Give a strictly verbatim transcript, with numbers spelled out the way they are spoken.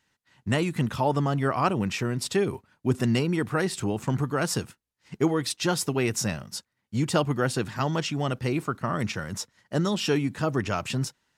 Now you can call them on your auto insurance too with the Name Your Price tool from Progressive. It works just the way it sounds. You tell Progressive how much you want to pay for car insurance, and they'll show you coverage options